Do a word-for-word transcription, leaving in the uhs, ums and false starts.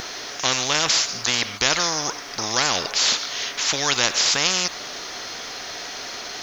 unless the better routes for that same